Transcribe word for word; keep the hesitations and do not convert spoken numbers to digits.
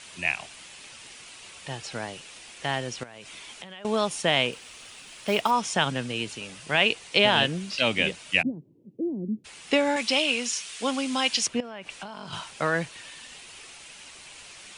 now. That's right. That is right. And I will say, they all sound amazing, right? And so good. Yeah. yeah. There are days when we might just be like, oh, or